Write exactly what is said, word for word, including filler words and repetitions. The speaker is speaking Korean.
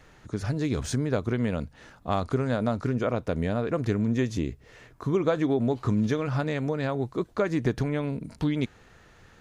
그래서 한 적이 없습니다. 그러면은 아 그러냐 난 그런 줄 알았다 미안하다 이러면 될 문제지. 그걸 가지고 뭐 검증을 하네 뭐네 하고 끝까지 대통령 부인이